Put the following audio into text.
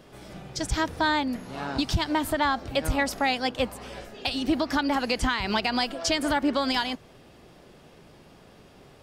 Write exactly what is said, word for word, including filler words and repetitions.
Just have fun. Yeah. You can't mess it up. It's no. Hairspray. Like, it's, people come to have a good time. Like, I'm like, chances are people in the audience